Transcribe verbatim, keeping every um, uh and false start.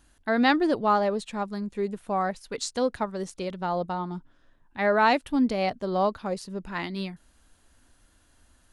I remember that while I was travelling through the forests which still cover the state of Alabama, I arrived one day at the log house of a pioneer.